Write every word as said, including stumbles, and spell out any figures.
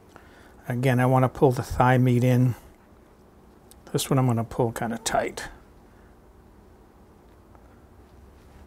Again, I want to pull the thigh meat in. This one I'm going to pull kind of tight.